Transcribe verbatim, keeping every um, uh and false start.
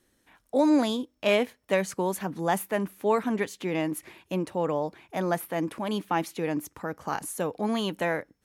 only if their schools have less than four hundred students in total and less than twenty-five students per class. So only if they're